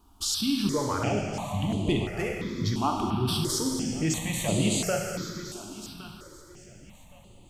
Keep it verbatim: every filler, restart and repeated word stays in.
Cígio do Amaral, do P T de Mato Grosso do Sul, especialista